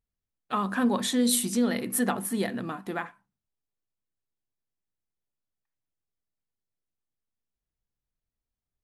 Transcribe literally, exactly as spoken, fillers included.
哦，看过，是许静蕾自导自演的嘛，对吧？